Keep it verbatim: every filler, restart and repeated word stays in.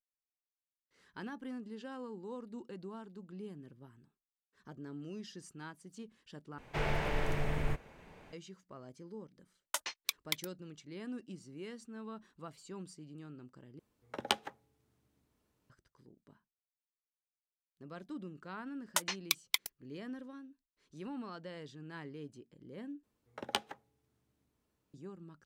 Она принадлежала лорду Эдуарду Гленнервану, одному из шестнадцати шотландцев в палате лордов, почетному члену известного во всем Соединенном Королевстве клуба. На борту Дункана находились Гленнерван, его молодая жена леди Элен, Йор Мак